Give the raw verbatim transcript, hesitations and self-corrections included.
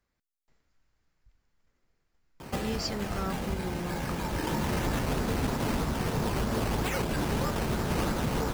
Песенка акуленка.